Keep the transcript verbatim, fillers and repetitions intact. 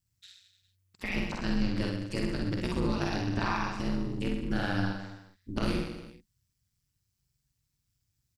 في حتة تانية بجد، جدا بتاكل ورق أجدع، فاهم، جبنة دايت.